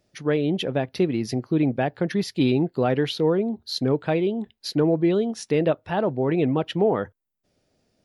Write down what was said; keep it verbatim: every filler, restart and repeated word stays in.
range of activities, including backcountry skiing, glider soaring, snow kiting, snowmobiling, stand-up paddleboarding, and much more.